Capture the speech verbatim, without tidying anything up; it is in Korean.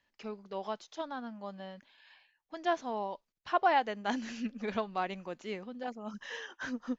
결국 너가 추천하는 거는 혼자서 파봐야 된다는 그런 말인 거지. 혼자서.